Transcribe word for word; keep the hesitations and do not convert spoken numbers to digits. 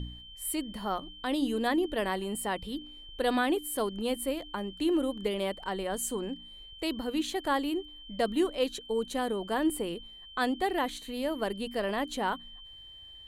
सिद्ध आणि युनानी प्रणालींसाठी प्रमाणित संज्ञेचे अंतिम रूप देण्यात आले असून ते भविष्यकालीन डब्ल्यूएचओच्या रोगांचे आंतरराष्ट्रीय वर्गीकरणाच्या